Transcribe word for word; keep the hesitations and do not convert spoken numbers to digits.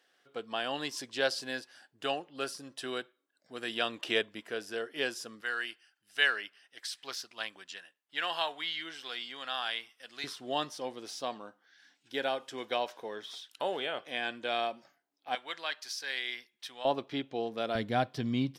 But my only suggestion is don't listen to it with a young kid, because there is some very, very explicit language in it. You know how we usually, you and I, at least once over the summer, get out to a golf course. Oh, yeah. And uh, I would like to say to all the people that I got to meet